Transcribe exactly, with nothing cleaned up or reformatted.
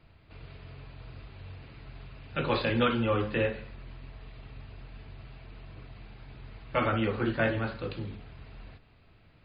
こうした祈りにおいて我が身を振り返りますときに、